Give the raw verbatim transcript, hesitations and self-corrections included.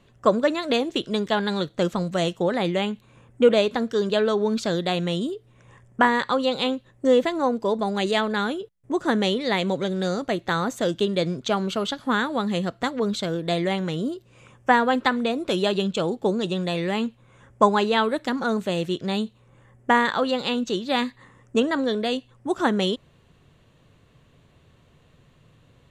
cũng có nhắc đến việc nâng cao năng lực tự phòng vệ của Đài Loan, đều để tăng cường giao lưu quân sự Đài Mỹ. Bà Âu Giang An, người phát ngôn của Bộ Ngoại giao nói, Quốc hội Mỹ lại một lần nữa bày tỏ sự kiên định trong sâu sắc hóa quan hệ hợp tác quân sự Đài Loan-Mỹ và quan tâm đến tự do dân chủ của người dân Đài Loan. Bộ Ngoại giao rất cảm ơn về việc này. Bà Âu Giang An chỉ ra, những năm gần đây, Quốc hội Mỹ